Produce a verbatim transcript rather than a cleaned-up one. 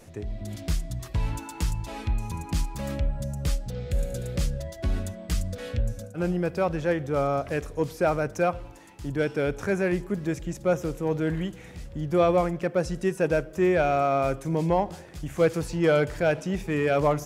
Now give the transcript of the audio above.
Un animateur, déjà, il doit être observateur, il doit être très à l'écoute de ce qui se passe autour de lui, il doit avoir une capacité de s'adapter à tout moment, il faut être aussi créatif et avoir le